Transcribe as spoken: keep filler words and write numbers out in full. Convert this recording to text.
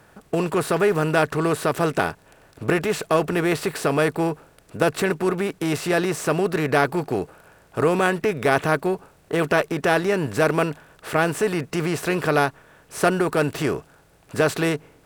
उनको सबैभन्दा ठुलो सफलता ब्रिटिस औपनिवेशिक समयको दक्षिणपूर्वी एसियाली समुद्री डाकुको रोमान्टिक गाथाको एउटा इटालियन जर्मन फ्रान्सेली टिभी शृङ्खला सन्डोकन थियो, जसले